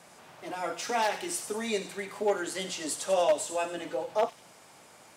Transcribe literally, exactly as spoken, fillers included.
And our track is three and three quarters inches tall, so I'm going to go up